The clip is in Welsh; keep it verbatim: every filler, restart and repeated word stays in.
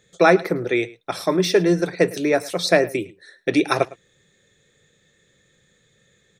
Plaid Cymru a Chomisiynydd yr Heddlu a Throseddu ydy ar